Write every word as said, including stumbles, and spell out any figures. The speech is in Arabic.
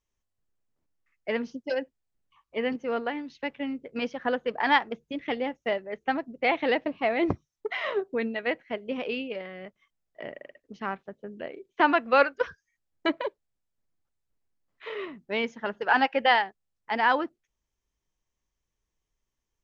اذا مش انت قلت، اذا انت والله مش فاكره ان انت ماشي خلاص، يبقى انا السين خليها في السمك بتاعي، خليها في الحيوان. والنبات خليها ايه؟ آه، آه، مش عارفه تصدقي، سمك برضو. ماشي خلاص، يبقى انا كده انا اوت.